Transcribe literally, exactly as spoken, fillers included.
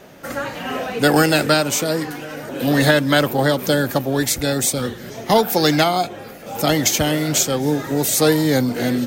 that we're in that bad a shape when we had medical help there a couple weeks ago. So hopefully not. Things change, so we'll we'll see. And, and